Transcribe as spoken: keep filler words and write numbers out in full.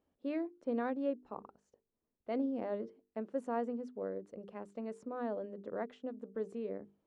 Here Thénardier paused. Then he added, emphasizing his words and casting a smile in the direction of the brazier,